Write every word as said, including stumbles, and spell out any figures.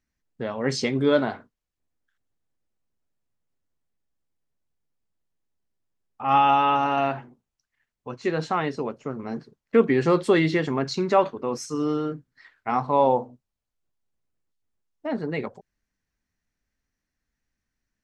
对啊，我是贤哥呢。啊，我记得上一次我做什么，就比如说做一些什么青椒土豆丝，然后但是那个不